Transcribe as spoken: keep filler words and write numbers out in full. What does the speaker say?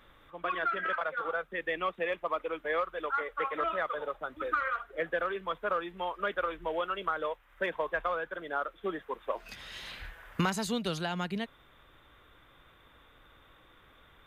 Acompaña siempre para asegurarse de no ser el zapatero el peor de lo que de que lo sea Pedro Sánchez. El terrorismo es terrorismo, no hay terrorismo bueno ni malo. Feijóo, que acaba de terminar su discurso. Más asuntos. La máquina